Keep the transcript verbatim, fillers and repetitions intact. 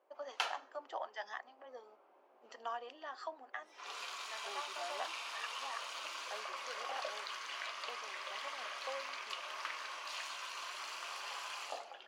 có thể ăn cơm trộn chẳng hạn, nhưng bây giờ nói đến là không muốn ăn là người ta có đấy. Đây đúng rồi đấy bạn ơi. Bây giờ nói thế này, tôi thì